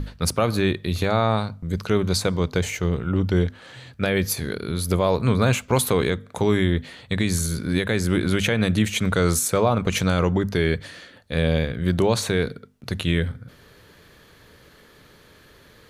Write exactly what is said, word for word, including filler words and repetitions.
Насправді, я відкрив для себе те, що люди навіть здавали, ну, знаєш, просто як коли якийсь, якась звичайна дівчинка з села починає робити е, відоси такі